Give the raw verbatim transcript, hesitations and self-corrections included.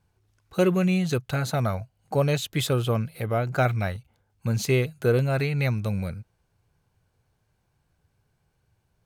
फोरबोनि जोबथा सानाव गणेश विसर्जन एबा गारनाय मोनसे दोरोङारि नेम दंमोन।